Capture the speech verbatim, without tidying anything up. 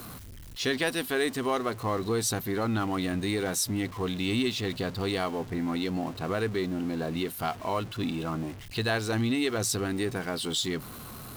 شرکت فریت بار و کارگو سفیران نماینده رسمی کلیه شرکت‌های هواپیمایی معتبر بین‌المللی فعال تو ایرانه که در زمینه بسته‌بندی تخصصی